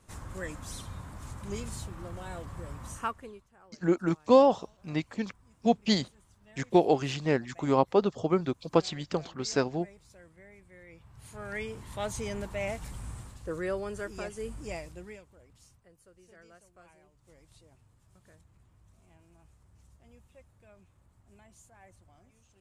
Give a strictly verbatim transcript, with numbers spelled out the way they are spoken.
grapes. Leaves from the wild grapes. How can you tell? Le, le corps n'est qu'une copie du corps originel. Du coup, il n'y aura pas de problème de compatibilité entre le cerveau. Furry, fuzzy in the back. The real ones are fuzzy? Yeah, yeah, the real grapes. And so these so are these less are fuzzy? Wild grapes, yeah. Okay. And, uh, and you pick um, a nice size one.